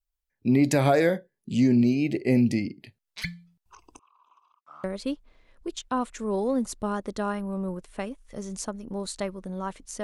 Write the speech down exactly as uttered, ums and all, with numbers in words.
Need to hire? You need Indeed. Which, after all, inspired the dying woman with faith, as in something more stable than life itself.